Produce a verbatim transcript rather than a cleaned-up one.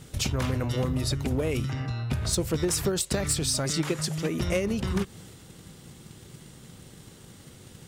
you know, in a more musical way. So for this first exercise, you get to play any group